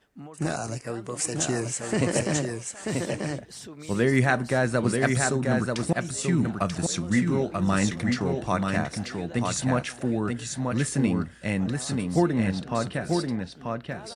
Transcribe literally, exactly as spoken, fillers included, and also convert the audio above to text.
No, I like how we both said cheers. Well, there you have it, guys. That was well, episode, guys. That was episode number of the Cerebral Mind Control Podcast. Control Thank podcast. you so much for Thank you so much listening for and listening supporting and this podcast. Supporting this podcast.